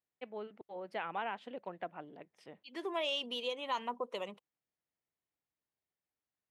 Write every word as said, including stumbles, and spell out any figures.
বলবো যে আমার আসলে কোনটা ভাল লাগছে। কিন্তু তোমার এই বিরিয়ানি রান্না করতে মানে